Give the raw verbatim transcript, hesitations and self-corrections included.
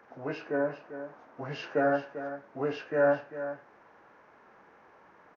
whisker, whisker, whisker.